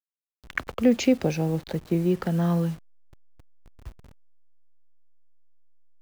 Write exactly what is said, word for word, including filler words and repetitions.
включи пожалуйста тв каналы